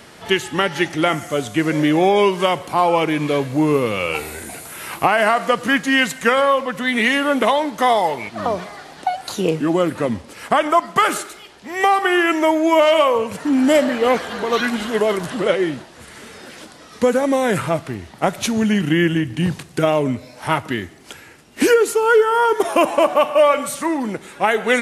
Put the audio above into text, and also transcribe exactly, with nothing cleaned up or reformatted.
This magic lamp has given me all the power in the world. I have the prettiest girl between here and Hong Kong. Oh, thank you. You're welcome. And the best mummy in the world. But am I happy? Actually, really deep down happy? Yes, I am. And soon I will